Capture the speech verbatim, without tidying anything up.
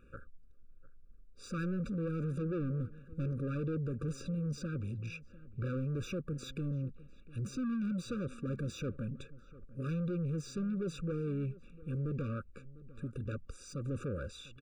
Silently out of the room then glided the glistening savage, bearing the serpent skin, and seeming himself like a serpent, winding his sinuous way in the dark through the depths of the forest.